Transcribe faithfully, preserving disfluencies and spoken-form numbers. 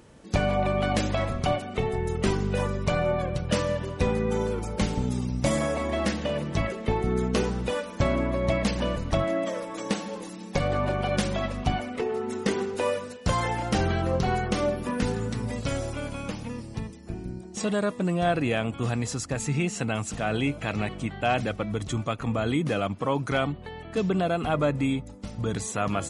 Saudara pendengar yang Tuhan Yesus kasihi, senang sekali karena kita dapat berjumpa kembali dalam program Kebenaran Abadi bersama